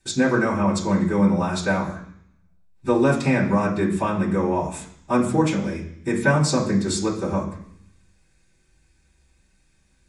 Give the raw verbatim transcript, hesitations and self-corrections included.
Just never know how it's going to go in the last hour. The left-hand rod did finally go off. Unfortunately, it found something to slip the hook.